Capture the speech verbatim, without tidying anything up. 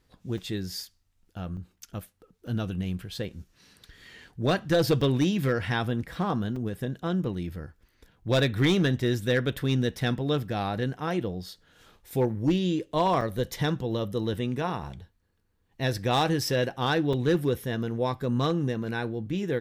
which is um, a, another name for Satan. What does a believer have in common with an unbeliever? What agreement is there between the temple of God and idols? For we are the temple of the living God. As God has said, I will live with them and walk among them, and I will be their